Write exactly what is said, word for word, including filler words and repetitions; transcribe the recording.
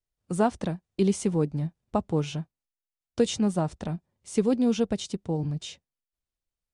Завтра или сегодня, попозже. Точно завтра, сегодня уже почти полночь.